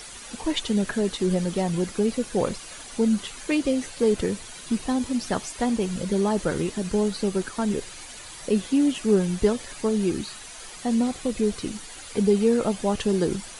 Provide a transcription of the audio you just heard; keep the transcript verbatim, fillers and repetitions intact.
The question occurred to him again with greater force when three days later he found himself standing in the library at Borlsover Conduit, a huge room built for use, and not for beauty, in the year of Waterloo.